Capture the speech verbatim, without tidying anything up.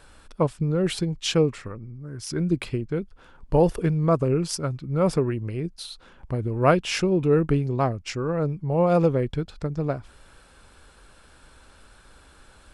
of nursing children is indicated both in mothers and nursery maids by the right shoulder being larger and more elevated than the left.